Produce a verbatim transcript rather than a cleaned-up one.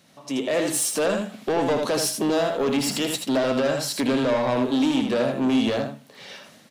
De eldste, overprestene og de skriftlærde skulle la ham lide mye.